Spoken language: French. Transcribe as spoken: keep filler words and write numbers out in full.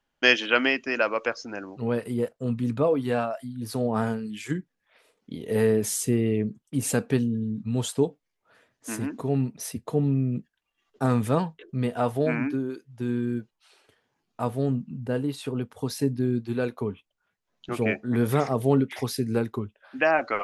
Mais j'ai jamais été là-bas personnellement. Ouais, il y a en Bilbao, il y a ils ont un jus, i heu, c'est il s'appelle Mosto. C'est Mmh mh. comme c'est comme un vin, mais avant Mmh mh. de de avant d'aller sur le procès de de l'alcool. Genre OK. le vin avant le procès de l'alcool. D'accord,